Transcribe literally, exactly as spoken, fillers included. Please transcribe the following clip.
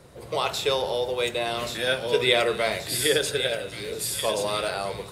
Watch Hill all the way down yeah. to the Outer Banks. Yes, it has. Yes. Caught a lot of albacore.